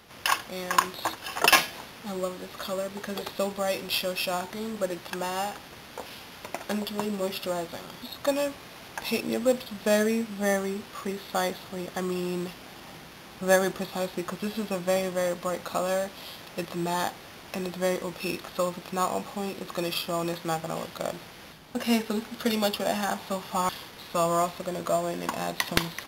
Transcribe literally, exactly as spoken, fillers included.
and I love this color because it's so bright and so shocking, but it's matte and it's really moisturizing. I'm just gonna paint your lips very, very precisely. I mean, very precisely, because this is a very, very bright color. It's matte and it's very opaque, so if it's not on point, it's gonna show and it's not gonna look good. Okay, so this is pretty much what I have so far. So we're also gonna go in and add some